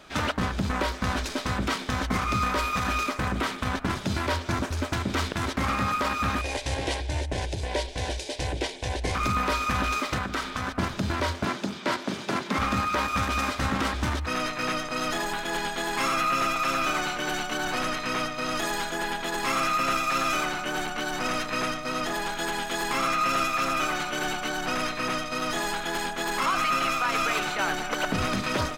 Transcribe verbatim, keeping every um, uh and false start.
Positive vibration.